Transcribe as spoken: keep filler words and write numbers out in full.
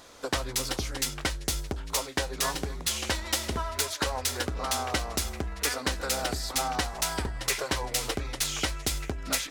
The body was a treat. Call me Daddy Long Beach. Bitch, call me a clown. Cause I make that ass smile. Hit that hoe on the beach. Now she